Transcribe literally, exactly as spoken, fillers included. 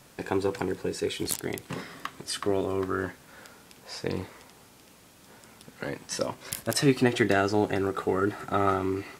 that comes up on your PlayStation screen. Let's scroll over, see. Right, so that's how you connect your Dazzle and record. Um,